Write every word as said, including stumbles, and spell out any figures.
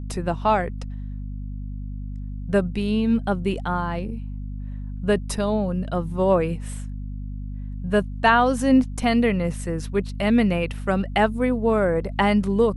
to the heart. The beam of the eye, the tone of voice, the thousand tendernesses which emanate from every word and look